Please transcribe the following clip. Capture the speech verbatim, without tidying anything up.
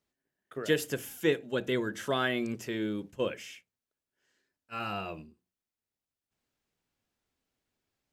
Correct. Just to fit what they were trying to push. Um,